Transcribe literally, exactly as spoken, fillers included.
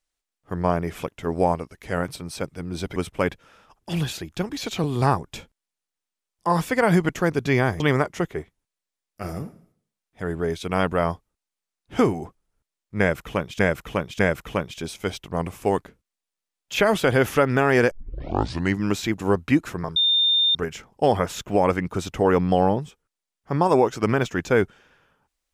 Hermione flicked her wand at the carrots and sent them zipping to his plate. Honestly, don't be such a lout. Oh, I figured out who betrayed the D A. It wasn't even that tricky. Oh? Harry raised an eyebrow. Who? Nev clenched, Nev clenched, Nev clenched his fist around a fork. Cho said her friend Marietta even received a rebuke from Umbridge, or her squad of inquisitorial morons. Her mother works at the ministry too.